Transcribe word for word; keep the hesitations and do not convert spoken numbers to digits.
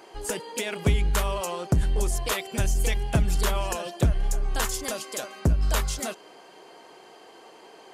За первый год успех нас всех там ждет. Точно ждет, точно.